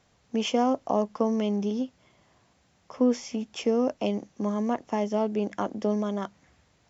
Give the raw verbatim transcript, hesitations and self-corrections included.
Michael Olcomendy Khoo Swee Chiow and Muhamad Faisal Bin Abdul Manap